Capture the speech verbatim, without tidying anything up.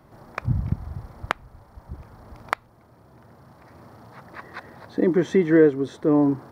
Same procedure as with stone.